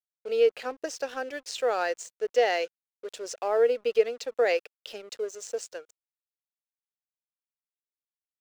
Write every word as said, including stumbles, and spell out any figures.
When he had compassed a hundred strides, the day, which was already beginning to break, came to his assistance.